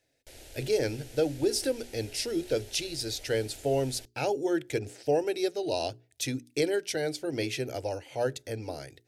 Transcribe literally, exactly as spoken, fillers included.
Again, the wisdom and truth of Jesus transforms outward conformity of the law to inner transformation of our heart and mind.